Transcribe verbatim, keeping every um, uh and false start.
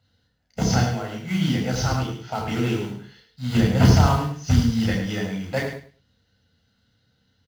世衛於二零一三年發表了二零一三至二零二零年的